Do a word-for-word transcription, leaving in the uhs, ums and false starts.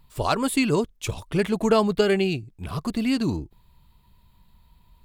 ఫార్మసీలో చాక్లెట్లు కూడా అమ్ముతారని నాకు తెలియదు!